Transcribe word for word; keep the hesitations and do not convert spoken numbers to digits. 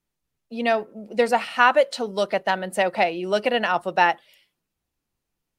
you know, there's a habit to look at them and say, okay, you look at an alphabet.